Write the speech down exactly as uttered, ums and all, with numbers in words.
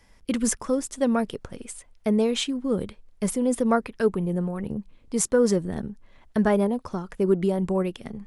It was close to the marketplace, and there she would, as soon as the market opened in the morning, dispose of them, and by nine o'clock they would be on board again.